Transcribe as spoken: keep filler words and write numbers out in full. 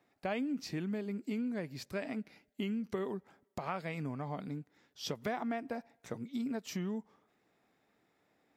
Der er ingen tilmelding, ingen registrering, ingen bøvl, bare ren underholdning. Så hver mandag klokken enogtyve